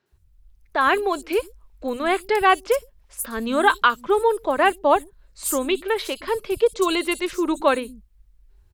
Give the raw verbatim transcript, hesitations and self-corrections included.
তার মধ্যে কোনো একটা রাজ্যে স্থানীয়রা আক্রমণ করার পর শ্রমিকরা সেখান থেকে চলে যেতে শুরু করে।